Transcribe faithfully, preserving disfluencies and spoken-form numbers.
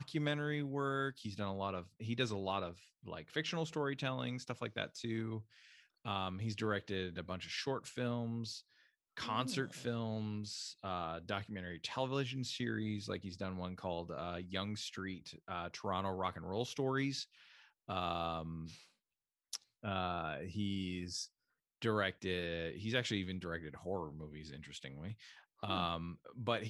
documentary work. He's done a lot of, he does a lot of like fictional storytelling, stuff like that too. Um, he's directed a bunch of short films, concert oh. films, uh, documentary television series. Like he's done one called uh, Young Street, uh, Toronto Rock and Roll Stories. Um, uh, he's directed, he's actually even directed horror movies, interestingly. Um, but